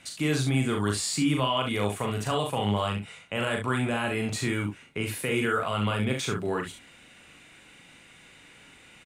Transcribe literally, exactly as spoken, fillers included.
gives me the receive audio from the telephone line, and I bring that into a fader on my mixer board.